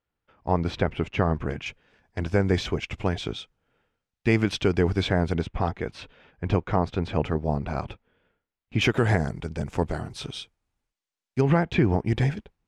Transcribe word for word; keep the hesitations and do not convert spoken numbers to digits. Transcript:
on the steps of Charmbridge, and then they switched places. David stood there with his hands in his pockets until Constance held her wand out. He shook her hand and then forbearances. "You'll write too, won't you, David?"